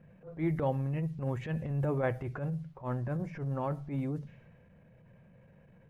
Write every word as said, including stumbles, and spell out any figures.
The predominant notion in the Vatican: condoms should not be used.